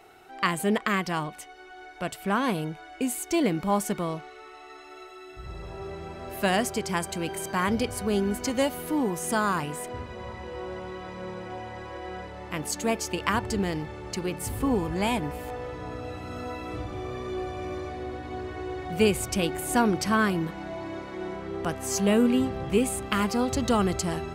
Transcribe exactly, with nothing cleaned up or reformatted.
as an adult, but flying is still impossible. First, it has to expand its wings to their full size and stretch the abdomen to its full length. This takes some time, but slowly this adult Odonata